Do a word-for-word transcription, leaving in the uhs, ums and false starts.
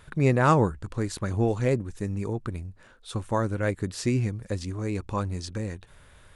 It took me an hour to place my whole head within the opening, so far that I could see him as he lay upon his bed.